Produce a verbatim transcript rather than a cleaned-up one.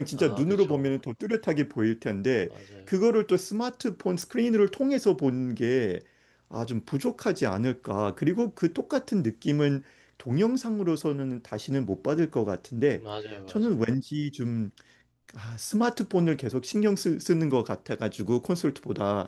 진짜 아, 눈으로 그쵸. 보면 더 뚜렷하게 보일 텐데 맞아요. 그거를 또 스마트폰 스크린을 통해서 보는 게 아, 좀 부족하지 않을까. 그리고 그 똑같은 느낌은 동영상으로서는 다시는 못 받을 것 같은데 맞아요, 저는 맞아요. 왠지 좀 아, 스마트폰을 계속 신경 쓰, 쓰는 것 같아가지고 콘솔트보다